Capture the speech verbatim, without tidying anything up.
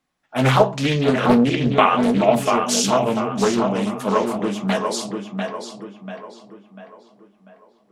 Eine Hauptlinie und eine Nebenbahn Norfolk Southern Railway verlaufen durch Madison.